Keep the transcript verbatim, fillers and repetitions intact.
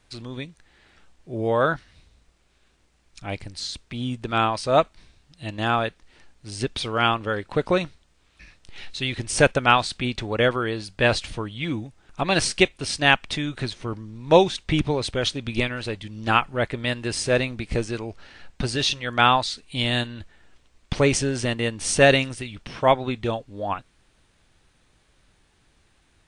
is moving, or I can speed the mouse up and now it zips around very quickly. So you can set the mouse speed to whatever is best for you. I'm going to skip the snap to because for most people, especially beginners, I do not recommend this setting because it'll position your mouse in places and in settings that you probably don't want.